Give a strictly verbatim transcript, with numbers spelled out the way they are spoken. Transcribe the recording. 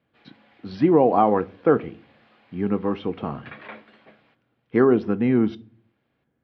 zero hour thirty Universal Time. Here is the news.